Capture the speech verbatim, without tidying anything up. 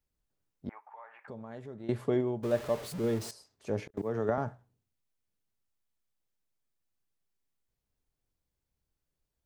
E o C O D que eu mais joguei foi o Black Ops dois. Já chegou a jogar?